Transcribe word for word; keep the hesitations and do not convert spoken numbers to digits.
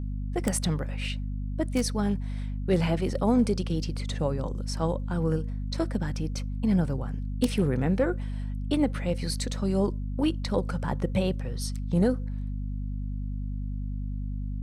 the custom brush. But this one will have its own dedicated tutorial, so I will talk about it in another one. If you remember, in the previous tutorial we talked about the papers, you know?